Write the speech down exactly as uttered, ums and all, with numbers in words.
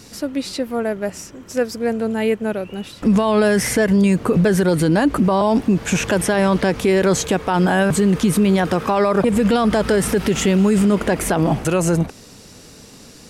Osobiście wolę bez, ze względu na jednorodność. Wolę sernik bez rodzynek, bo przeszkadzają takie rozciapane rodzynki, zmienia to kolor. Nie wygląda to estetycznie. Mój wnuk tak samo. Z rodzyn